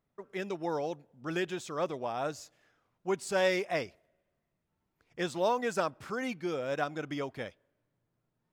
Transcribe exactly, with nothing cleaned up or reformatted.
in the world, religious or otherwise, would say, hey, as long as I'm pretty good, I'm going to be okay.